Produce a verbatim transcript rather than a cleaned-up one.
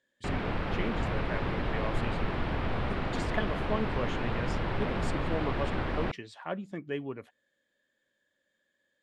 changes that have happened over the offseason. Just kind of a fun question, I guess. Thinking of some former Husker coaches, how do you think they would have